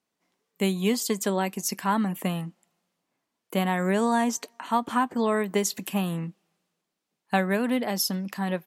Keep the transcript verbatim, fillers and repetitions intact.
They used it like it's a common thing. Then I realized how popular this became. I wrote it as some kind of